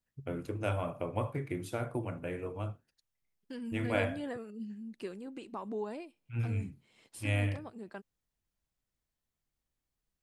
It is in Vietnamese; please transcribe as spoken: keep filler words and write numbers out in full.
Ừ, chúng ta hoàn toàn mất cái kiểm soát của mình đây luôn á. Nhưng Nó giống mà như là kiểu như bị bỏ bùa ấy. Ôi, ừm, xin lỗi, nghe chắc mọi người còn